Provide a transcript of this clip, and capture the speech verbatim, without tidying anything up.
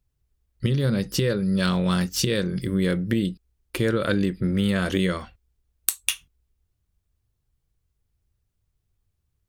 Milion acel nyako wang acel i wi abic kelo alip mia aryo.